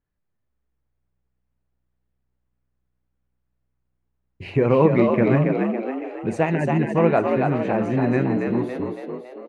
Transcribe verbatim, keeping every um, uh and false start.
يا راجل كمان. بس احنا عايزين نتفرج على الفيلم، مش عايزين ننام في نصه.